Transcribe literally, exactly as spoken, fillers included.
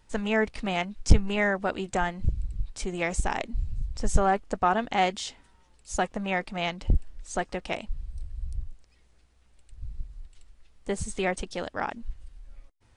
It's a mirrored command to mirror what we've done to the other side. So select the bottom edge, select the mirror command, select OK. This is the articulate rod.